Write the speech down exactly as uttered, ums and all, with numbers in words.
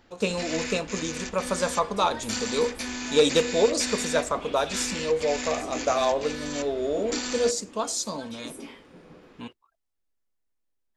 eu tenho o tempo livre para fazer a faculdade, entendeu? E aí depois que eu fizer a faculdade, sim, eu volto a, a dar aula em uma outra situação, né?